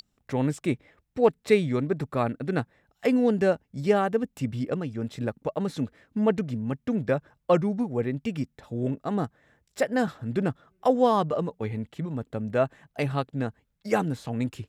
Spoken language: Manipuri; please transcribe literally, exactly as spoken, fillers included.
ꯏꯂꯦꯛꯇ꯭ꯔꯣꯅꯤꯛꯁꯀꯤ ꯄꯣꯠ-ꯆꯩ ꯌꯣꯟꯕ ꯗꯨꯀꯥꯟ ꯑꯗꯨꯅ ꯑꯩꯉꯣꯟꯗ ꯌꯥꯗꯕ ꯇꯤ. ꯚꯤ. ꯑꯃ ꯌꯣꯟꯁꯤꯜꯂꯛꯄ ꯑꯃꯁꯨꯡ ꯃꯗꯨꯒꯤ ꯃꯇꯨꯡꯗ ꯑꯔꯨꯕ ꯋꯥꯔꯦꯟꯇꯤꯒꯤ ꯊꯧꯑꯣꯡ ꯑꯃ ꯆꯠꯅꯍꯟꯗꯨꯅ ꯑꯋꯥꯕ ꯑꯃ ꯑꯣꯏꯍꯟꯈꯤꯕ ꯃꯇꯝꯗ ꯑꯩꯍꯥꯛꯅ ꯌꯥꯝꯅ ꯁꯥꯎꯅꯤꯡꯈꯤ ꯫